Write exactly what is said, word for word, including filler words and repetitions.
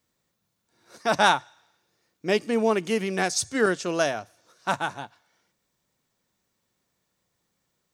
Make me want to give him that spiritual laugh.